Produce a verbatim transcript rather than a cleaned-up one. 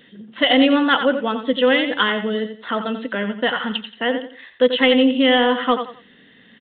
For anyone that would want to join, I would tell them to go with it one hundred percent. The training here helps